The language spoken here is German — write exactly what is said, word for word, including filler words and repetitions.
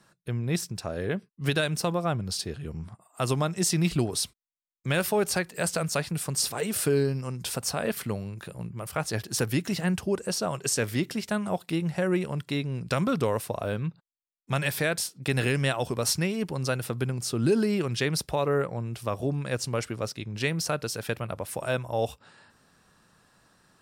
im nächsten Teil wieder im Zaubereiministerium. Also man ist sie nicht los. Malfoy zeigt erste Anzeichen von Zweifeln und Verzweiflung und man fragt sich halt, ist er wirklich ein Todesser und ist er wirklich dann auch gegen Harry und gegen Dumbledore vor allem? Man erfährt generell mehr auch über Snape und seine Verbindung zu Lily und James Potter und warum er zum Beispiel was gegen James hat. Das erfährt man aber vor allem auch